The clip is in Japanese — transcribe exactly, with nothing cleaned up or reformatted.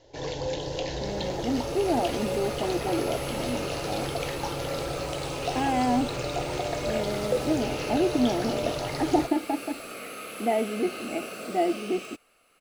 えー、でも今運動されたりはしないんですか？ああ、えー、でも歩くのはね大事ですね。大事です。